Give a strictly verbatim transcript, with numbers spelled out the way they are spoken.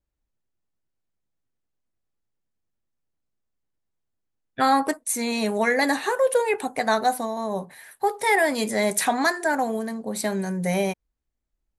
아, 그치. 원래는 하루 종일 밖에 나가서 호텔은 이제 잠만 자러 오는 곳이었는데